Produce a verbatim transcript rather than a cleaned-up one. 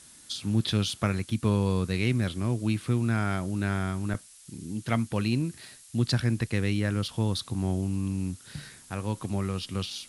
muchos para el equipo de gamers, ¿no? Wii fue una, una, una, un trampolín, mucha gente que veía los juegos como un algo como los, los